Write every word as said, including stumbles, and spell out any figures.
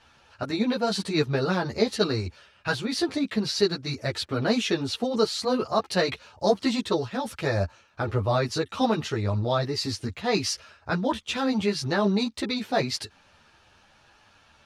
at the University of Milan, Italy, has recently considered the explanations for the slow uptake of digital healthcare and provides a commentary on why this is the case and what challenges now need to be faced.